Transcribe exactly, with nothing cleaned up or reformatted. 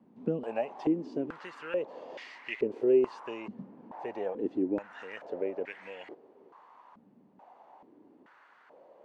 built in eighteen seventy-three. You can freeze the video if you want here to read a bit more.